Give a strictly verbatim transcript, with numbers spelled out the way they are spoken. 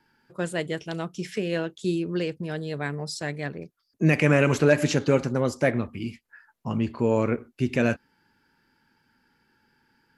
az egyetlen, aki fél ki lépni a nyilvánosság elé. Nekem erre most a legfrissebb történetem az tegnapi, amikor ki kellett